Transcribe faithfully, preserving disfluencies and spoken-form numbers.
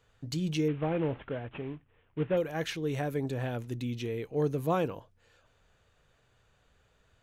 D J vinyl scratching without actually having to have the D J or the vinyl.